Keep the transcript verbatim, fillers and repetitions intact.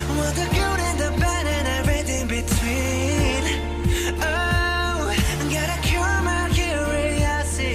Well, the good and the bad and everything between.